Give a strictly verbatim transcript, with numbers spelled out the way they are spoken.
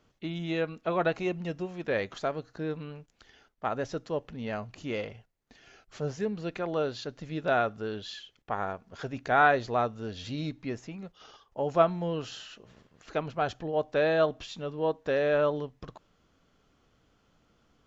E hum, agora aqui a minha dúvida é, gostava que, hum, pá, dessa tua opinião, que é, fazemos aquelas atividades, pá, radicais lá de Jeep e assim, ou vamos, ficamos mais pelo hotel, piscina do hotel, porque